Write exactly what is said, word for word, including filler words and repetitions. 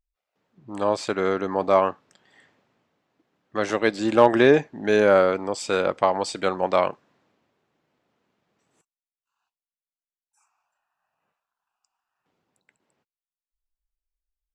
Non, c'est le, le mandarin. Moi, j'aurais dit l'anglais, mais euh, non, c'est apparemment c'est bien le mandarin.